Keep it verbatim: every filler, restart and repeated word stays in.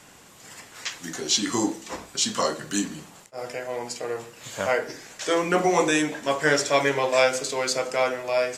because she hooped. She probably can beat me. Okay, hold on, let's start over. Okay. All right. So number one thing my parents taught me in my life is to always have God in your life.